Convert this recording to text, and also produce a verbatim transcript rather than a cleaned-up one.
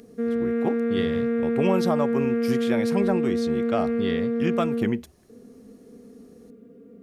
쓰고 있고 예. 어, 동원산업은 주식시장에 상장도 있으니까 예. 일반 개미